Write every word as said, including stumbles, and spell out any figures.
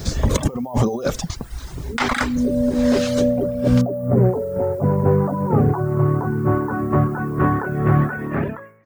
Put them on for the lift.